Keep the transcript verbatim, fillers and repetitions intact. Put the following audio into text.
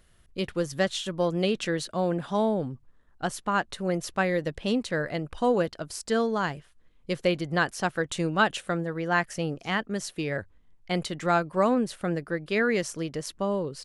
It was vegetable nature's own home, a spot to inspire the painter and poet of still life, if they did not suffer too much from the relaxing atmosphere, and to draw groans from the gregariously disposed.